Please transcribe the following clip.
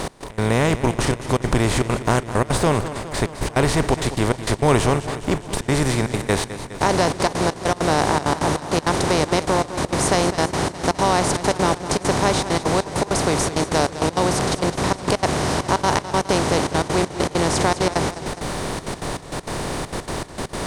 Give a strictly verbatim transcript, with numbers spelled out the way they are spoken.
νέα υπουργικών υπηρεσιών Ann Ruston ξεκαθάρισε πως η κυβέρνηση Μόρισον υποστηρίζει τις γυναίκες. Under government that I'm lucky enough to be a member of, we've seen the, the highest female participation in the workforce, we've seen the lowest gender pay gap, uh, and I think that you know, women in Australia